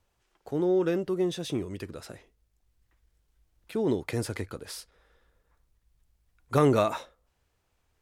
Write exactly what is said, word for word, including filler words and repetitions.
このレントゲン写真を見てください。今日の検査結果です。がんが